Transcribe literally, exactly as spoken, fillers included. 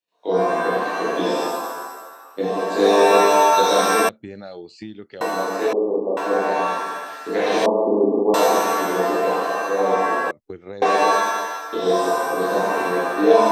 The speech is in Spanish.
con perspectiva. Entonces, ya saben, piden auxilio, que van a hacer, que no, pues, redes, pues, pues,